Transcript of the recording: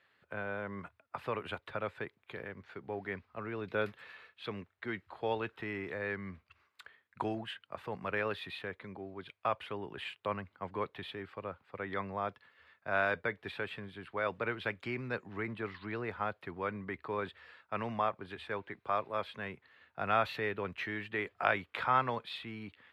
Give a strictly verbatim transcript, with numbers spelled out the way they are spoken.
Um, I thought it was a terrific um, football game. I really did. Some good quality um, goals. I thought Morelos' second goal was absolutely stunning, I've got to say, for a for a young lad. Uh, big decisions as well. But it was a game that Rangers really had to win, because I know Mark was at Celtic Park last night, and I said on Tuesday, I cannot see